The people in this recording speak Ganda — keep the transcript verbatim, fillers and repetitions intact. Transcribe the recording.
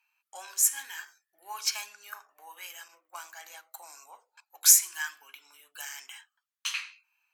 Omusana gwokya nnyo bw'obeera mu ggwanga lya Congo okusinga ng'oli mu Uganda.